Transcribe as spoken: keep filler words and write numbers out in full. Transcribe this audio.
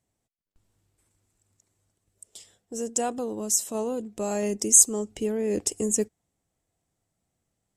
The double was followed by a dismal period in the